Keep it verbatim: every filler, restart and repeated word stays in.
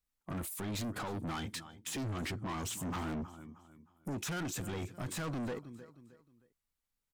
on a freezing cold night two hundred miles from home. Alternatively, I tell them that